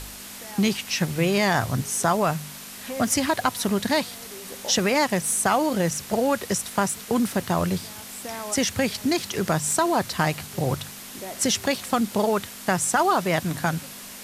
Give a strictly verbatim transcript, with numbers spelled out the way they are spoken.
nicht schwer und sauer. Und sie hat absolut recht. Schweres, saures Brot ist fast unverdaulich. Sie spricht nicht über Sauerteigbrot. Sie spricht von Brot, das sauer werden kann.